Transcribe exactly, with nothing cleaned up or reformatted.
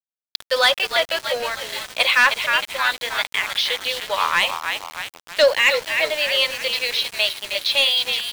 So like I said before, it has to be formed and the X should do Y. So X is going to be the institution making the change,